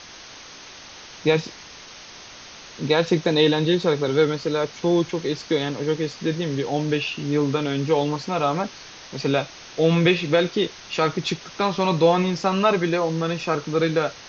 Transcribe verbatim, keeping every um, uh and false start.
Ger gerçekten eğlenceli şarkılar ve mesela çoğu çok eski, yani çok eski dediğim bir on beş yıldan önce olmasına rağmen mesela on beş belki şarkı çıktıktan sonra doğan insanlar bile onların şarkılarıyla